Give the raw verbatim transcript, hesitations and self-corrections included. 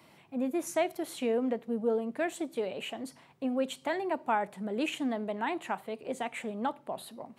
And it is safe to assume that we will incur situations in which telling apart malicious and benign traffic is actually not possible.